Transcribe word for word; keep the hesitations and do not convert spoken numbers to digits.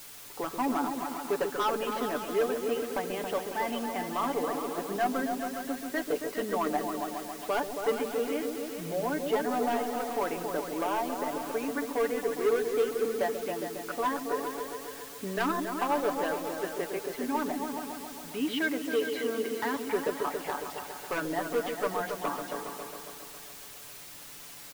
Oklahoma, with a combination of real estate financial planning and modeling with numbers specific to Norman, plus syndicated, more generalized recordings of live and pre-recorded real estate investing classes, not all of them specific to Norman. Be sure to stay tuned after the podcast for a message from our sponsor.